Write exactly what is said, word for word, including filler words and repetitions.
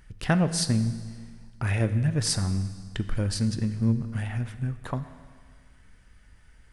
Cannot sing, I have never sung to persons in whom I have no con.